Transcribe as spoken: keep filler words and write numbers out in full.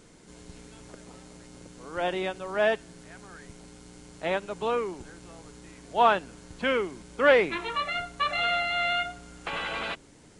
We're ready in the red and the blue. One, two, three.